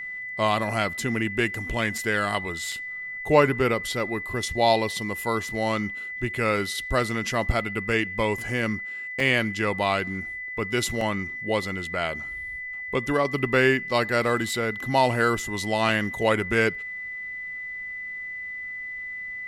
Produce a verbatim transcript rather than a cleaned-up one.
Uh, I don't have too many big complaints there. I was quite a bit upset with Chris Wallace on the first one because President Trump had to debate both him and Joe Biden, but this one wasn't as bad. But throughout the debate, like I'd already said, Kamala Harris was lying quite a bit.